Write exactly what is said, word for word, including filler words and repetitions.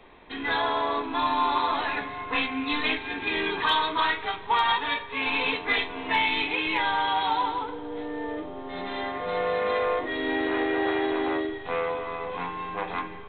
No more when you listen to Hallmark of Quality Britain Radio.